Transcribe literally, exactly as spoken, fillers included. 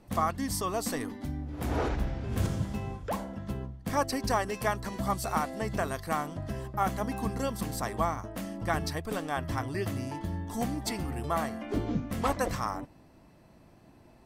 ฝาด้วยโซลาร์เซลล์ค่าใช้จ่ายในการทำความสะอาดในแต่ละครั้งอาจทำให้คุณเริ่มสงสัยว่าการใช้พลังงานทางเลือกนี้คุ้มจริงหรือไม่มาตรฐาน